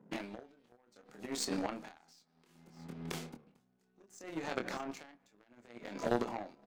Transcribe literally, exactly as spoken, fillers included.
and molded boards are produced in one pass. Let's say you have a contract to renovate an old home